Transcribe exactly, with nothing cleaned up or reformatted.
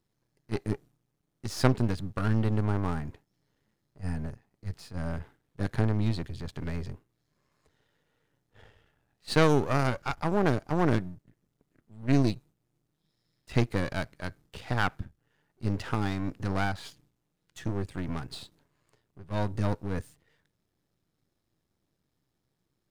it, it, it's something that's burned into my mind. And it's uh, that kind of music is just amazing. So uh, I want to I want to really take a, a, a cap in time the last two or three months. We've all dealt with